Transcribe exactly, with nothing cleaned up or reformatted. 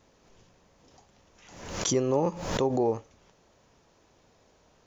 кино того